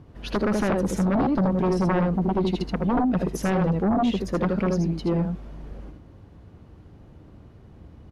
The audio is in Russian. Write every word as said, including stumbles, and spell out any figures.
Что касается Сомали, то мы призываем увеличить объем официальной помощи в целях развития.